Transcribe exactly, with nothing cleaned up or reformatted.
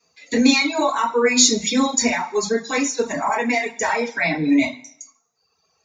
The manual operation fuel tap was replaced with an automatic diaphragm unit.